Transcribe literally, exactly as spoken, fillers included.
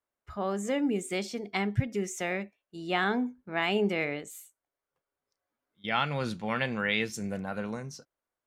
Poser, musician, and producer Jan Reinders. Jan was born and raised in the Netherlands.